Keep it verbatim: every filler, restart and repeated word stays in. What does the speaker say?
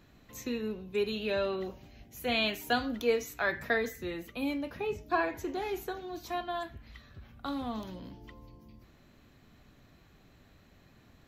YouTube video saying some gifts are curses. And the crazy part today, someone was trying to um